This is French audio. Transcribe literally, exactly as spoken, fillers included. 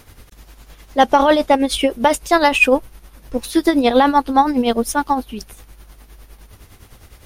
La parole est à Monsieur Bastien Lachaud, pour soutenir l'amendement numéro cinquante-huit.